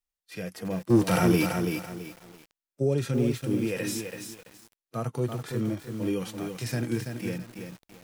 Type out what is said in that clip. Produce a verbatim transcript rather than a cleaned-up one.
sijaitsevaa puutarhaliikettä. Puolisoni istui vieressä. Tarkoituksemme oli ostaa kesän yrttien